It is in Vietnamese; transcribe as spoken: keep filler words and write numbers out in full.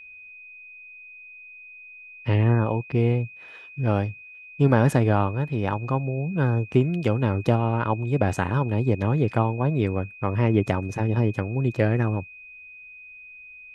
À, ok. Rồi. Nhưng mà ở Sài Gòn á thì ông có muốn ờ, kiếm chỗ nào cho ông với bà xã không? Nãy giờ nói về con quá nhiều rồi. Còn hai vợ chồng sao? Hai vợ chồng muốn đi chơi ở đâu không?